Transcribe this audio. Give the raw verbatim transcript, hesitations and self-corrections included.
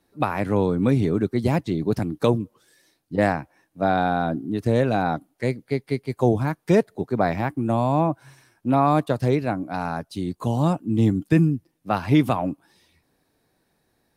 bại rồi mới hiểu được cái giá trị của thành công. Yeah. Và như thế là cái cái cái cái câu hát kết của cái bài hát nó nó cho thấy rằng à, chỉ có niềm tin và hy vọng